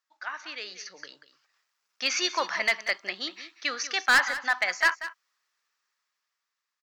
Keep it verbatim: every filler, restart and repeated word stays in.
काफी रईस हो गई। किसी को भनक तक नहीं कि उसके पास इतना पैसा